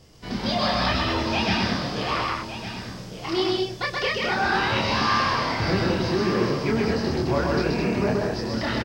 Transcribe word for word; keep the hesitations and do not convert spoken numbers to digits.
Irresistible partner has been